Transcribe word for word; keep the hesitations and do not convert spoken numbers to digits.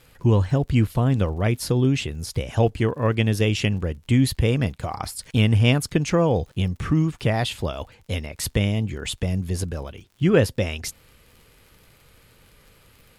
who will help you find the right solutions to help your organization reduce payment costs, enhance control, improve cash flow, and expand your spend visibility. U S Banks